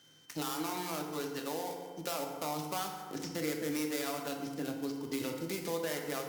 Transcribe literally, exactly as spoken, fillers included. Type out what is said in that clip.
članom to je zelo ta obtožba, sicer je premier dejal, da bi se lahko zgodilo tudi to, da je dejal